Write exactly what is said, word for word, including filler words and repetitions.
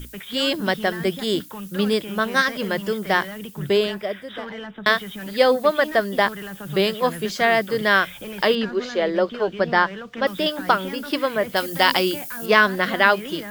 ꯒꯤ ꯃꯇꯝꯗꯒꯤ ꯃꯤꯅꯤꯠ ꯃꯉꯥꯒꯤ ꯃꯇꯨꯡꯗ ꯕꯦꯡꯛ ꯑꯗꯨꯗ ꯌꯧꯕ ꯃꯇꯝꯗ ꯕꯦꯡꯛ ꯑꯣꯐꯤꯁꯔ ꯑꯗꯨꯅ ꯑꯩꯕꯨ ꯁꯦꯜ ꯂꯧꯊꯣꯛꯄꯗ ꯃꯇꯦꯡ ꯄꯥꯡꯕꯤꯈꯤꯕ ꯃꯇꯝꯗ ꯑꯩ ꯌꯥꯝꯅ ꯍꯔꯥꯎꯈꯤ꯫